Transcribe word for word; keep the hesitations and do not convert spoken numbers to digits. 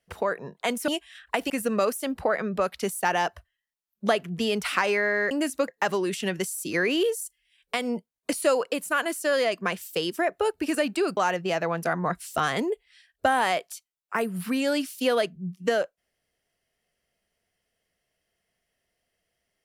important. And so I think is the most important book to set up like the entire this book evolution of the series. And so it's not necessarily like my favorite book because I do a lot of the other ones are more fun, but I really feel like the